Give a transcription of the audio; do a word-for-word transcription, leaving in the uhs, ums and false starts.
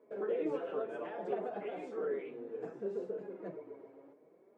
Anyone that looks happy is angry.